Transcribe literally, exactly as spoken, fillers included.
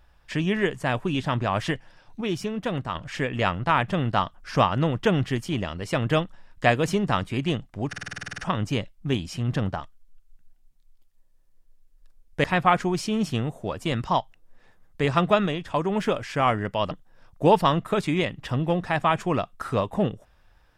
十一日在会议上表示，卫星政党是两大政党耍弄政治伎俩的象征，改革新党决定不创建卫星政党。被开发出新型火箭炮。北韩官媒朝中社十二日报道，国防科学院成功开发出了可控